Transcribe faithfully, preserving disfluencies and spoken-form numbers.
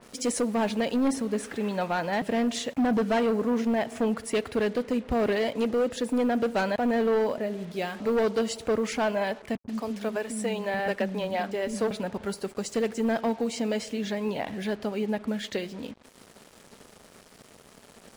są ważne i nie są dyskryminowane, wręcz nabywają różne funkcje, które do tej pory nie były przez nie nabywane. W panelu religia było dość poruszane te kontrowersyjne zagadnienia, gdzie są ważne po prostu w Kościele, gdzie na ogół się myśli, że nie, że to jednak mężczyźni.